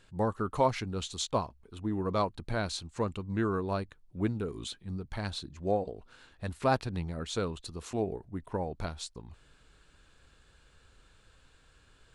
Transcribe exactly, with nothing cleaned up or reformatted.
Barker cautioned us to stop as we were about to pass in front of mirror-like windows in the passage wall, and flattening ourselves to the floor, we crawled past them.